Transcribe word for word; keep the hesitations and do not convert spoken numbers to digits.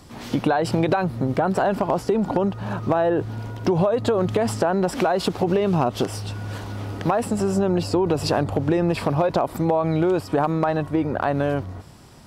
die gleichen Gedanken. Ganz einfach aus dem Grund, weil du heute und gestern das gleiche Problem hattest. Meistens ist es nämlich so, dass sich ein Problem nicht von heute auf morgen löst. Wir haben meinetwegen eine